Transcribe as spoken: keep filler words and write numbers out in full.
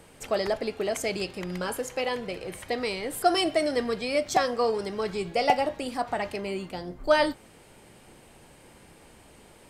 ¿Cuál es la película o serie que más esperan de este mes? Comenten un emoji de chango o un emoji de lagartija para que me digan cuál.